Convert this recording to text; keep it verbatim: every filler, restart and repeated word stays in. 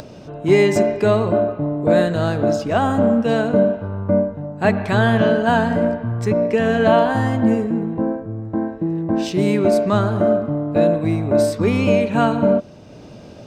Years ago, when I was younger, I kinda liked a girl I knew. She was mine and we were sweethearts.